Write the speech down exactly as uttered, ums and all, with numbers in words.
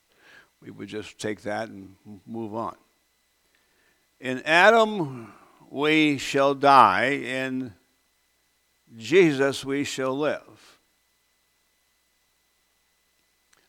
we would just take that and move on. In Adam we shall die, in Jesus we shall live.